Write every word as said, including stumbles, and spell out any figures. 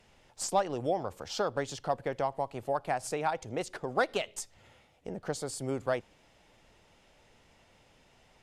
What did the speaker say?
Slightly warmer for sure. Brace's Carpet Care Dog Walking forecast. Say hi to Miss Cricket in the Christmas mood right